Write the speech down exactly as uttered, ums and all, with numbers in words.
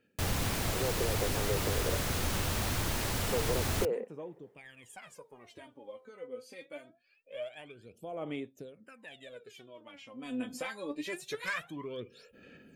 Az autópályán egy száz hatvanas tempóval körülbelül szépen előzött valamit, de egyenletesen normálisan mennem szágolott, és egyszer csak hátulról